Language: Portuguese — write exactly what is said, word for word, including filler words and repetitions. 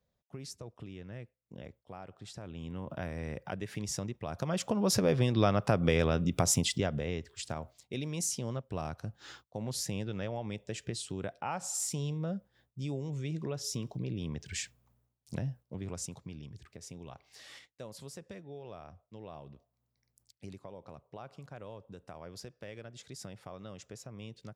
crystal clear, né? É claro, cristalino, é, a definição de placa. Mas quando você vai vendo lá na tabela de pacientes diabéticos e tal, ele menciona a placa como sendo, né, um aumento da espessura acima de um vírgula cinco milímetros. Né? um vírgula cinco milímetro, que é singular. Então, se você pegou lá no laudo, ele coloca lá placa em carótida e tal, aí você pega na descrição e fala, não, espessamento na